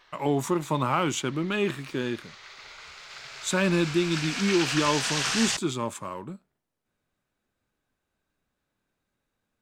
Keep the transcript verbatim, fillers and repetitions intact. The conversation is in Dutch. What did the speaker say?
over van huis hebben meegekregen. Zijn het dingen die u of jou van Christus afhouden?